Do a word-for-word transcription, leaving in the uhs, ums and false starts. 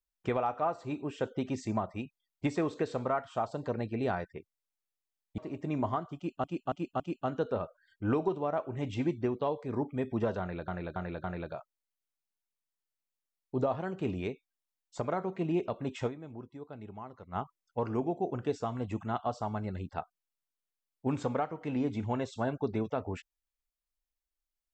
केवल आकाश ही उस शक्ति की सीमा थी जिसे उसके सम्राट शासन करने के लिए आए थे। इतनी महान थी कि अकी अकी अकी अंततः लोगों द्वारा उन्हें जीवित देवताओं के रूप में पूजा जाने लगाने लगाने लगाने लगा। उदाहरण के लिए सम्राटों के लिए अपनी छवि में मूर्तियों का निर्माण करना और लोगों को उनके सामने झुकना असामान्य नहीं था। उन सम्राटों के लिए जिन्होंने स्वयं को देवता घोषित